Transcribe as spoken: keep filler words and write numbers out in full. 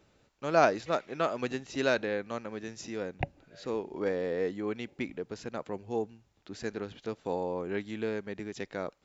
no lah it's not not emergency lah the non emergency one so where you only pick the person up from home to send to the hospital for regular medical check up